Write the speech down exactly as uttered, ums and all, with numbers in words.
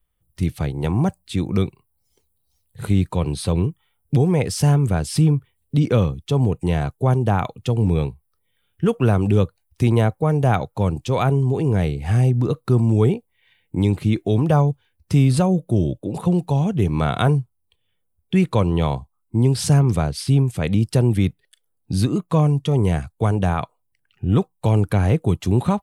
thì phải nhắm mắt chịu đựng. Khi còn sống, bố mẹ Sam và Sim đi ở cho một nhà quan đạo trong mường. Lúc làm được thì nhà quan đạo còn cho ăn mỗi ngày hai bữa cơm muối. Nhưng khi ốm đau thì rau củ cũng không có để mà ăn. Tuy còn nhỏ, nhưng Sam và Sim phải đi chăn vịt, giữ con cho nhà quan đạo. Lúc con cái của chúng khóc